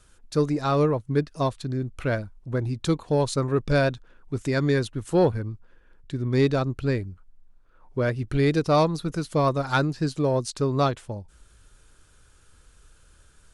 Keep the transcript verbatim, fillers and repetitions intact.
till the hour of mid-afternoon prayer, when he took horse and repaired, with the emirs before him, to the Maidan plain, where he played at arms with his father and his lords till nightfall.